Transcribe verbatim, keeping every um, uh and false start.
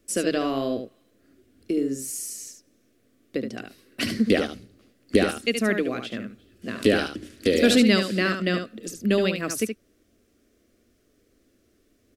of it all is been tough. Yeah. Yeah. It's, it's hard to watch him now. Yeah. yeah. Especially yeah. Know, now, know, knowing how sick